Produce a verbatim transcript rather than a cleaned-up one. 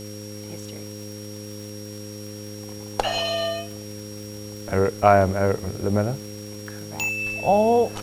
history. I am Eric Lamela. Correct. Oh!